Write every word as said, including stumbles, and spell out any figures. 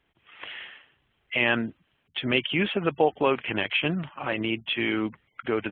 And to make use of the bulk load connection, I need to go to